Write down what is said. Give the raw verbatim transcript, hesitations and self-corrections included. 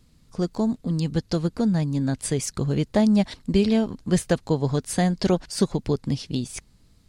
кликом у нібито виконанні нацистського вітання біля виставкового центру сухопутних військ.